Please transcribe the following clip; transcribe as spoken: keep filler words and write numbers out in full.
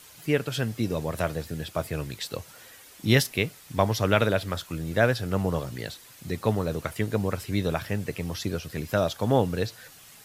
cierto sentido abordar desde un espacio no mixto. Y es que vamos a hablar de las masculinidades en no monogamias, de cómo la educación que hemos recibido la gente que hemos sido socializadas como hombres